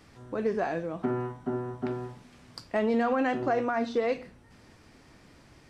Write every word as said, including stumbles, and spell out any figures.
What is that, Israel? And you know when I play my shake,